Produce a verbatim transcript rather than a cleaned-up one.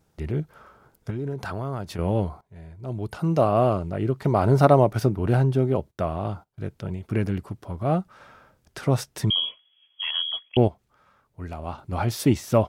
여기는 당황하죠. 예, 나 못한다. 나 이렇게 많은 사람 앞에서 노래한 적이 없다. 그랬더니 브래들리 쿠퍼가 트러스트 미 올라와. 너 할 수 있어.